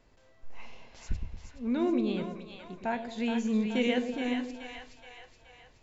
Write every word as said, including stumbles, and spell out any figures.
ну мне и так жизнь интереснее.